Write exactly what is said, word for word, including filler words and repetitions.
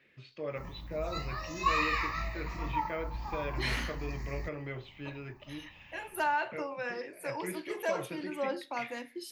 história pros caras aqui, né? E eu tenho que ter fingir cara de sério, né? Ficar dando bronca nos meus filhos aqui. Exato, velho. É, é o que, que teus filhos hoje fazem é